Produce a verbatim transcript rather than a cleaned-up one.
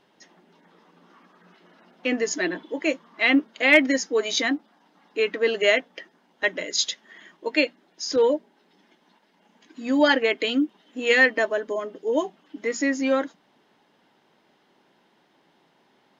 in this manner. Okay, and at this position it will get attached. Okay, so you are getting here double bond O. This is your